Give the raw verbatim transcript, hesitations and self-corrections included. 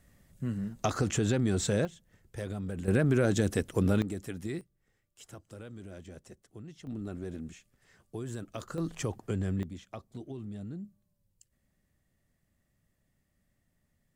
Hı hı. Akıl çözemiyorsa eğer peygamberlere müracaat et. Onların getirdiği kitaplara müracaat et. Onun için bunlar verilmiş. O yüzden akıl çok önemli bir iş. Aklı olmayanın